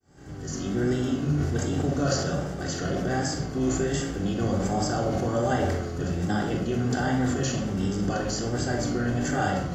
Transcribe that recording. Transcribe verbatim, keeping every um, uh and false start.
This eagerly, with equal gusto, like striped bass, bluefish, bonito, and false albacore alike, if you have not yet given the ironfish on the easy body silverside spurring a try,